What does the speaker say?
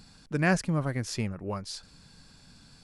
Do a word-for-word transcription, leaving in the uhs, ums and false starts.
Then ask him if I can see him at once.